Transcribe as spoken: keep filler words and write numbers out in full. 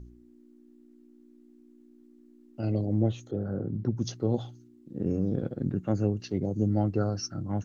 Alors moi, je fais, heu, beaucoup de sport et heu, de temps à autre, je regarde des mangas, je suis un grand